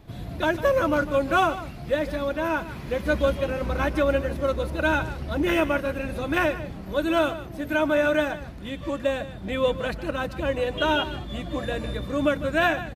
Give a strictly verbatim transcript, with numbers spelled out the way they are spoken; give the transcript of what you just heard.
ಕಳ್ತನ ಮಾಡಿಕೊಂಡು ದೇಶವನ್ನ ನಡೆಸೋಕ್ಕೋಸ್ಕರ ನಮ್ಮ ರಾಜ್ಯವನ್ನ ನಡೆಸ್ಕೊಳ್ಳೋಕ್ಕೋಸ್ಕರ ಅನ್ಯಾಯ ಮಾಡ್ತಾ ಇದ್ರಿ ಸ್ವಾಮಿ. ಮೊದಲು ಸಿದ್ದರಾಮಯ್ಯ ಅವರೇ ಈ ಕೂಡಲೇ ನೀವು ಭ್ರಷ್ಟ ರಾಜಕಾರಣಿ ಅಂತ ಈ ಕೂಡಲೇ ನಿಮಗೆ ಪ್ರೂವ್ ಮಾಡ್ತದೆ.